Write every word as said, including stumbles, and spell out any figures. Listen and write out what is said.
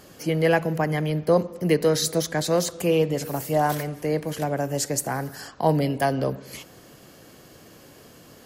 y el acompañamiento de todos estos casos que desgraciadamente pues la verdad es que están aumentando.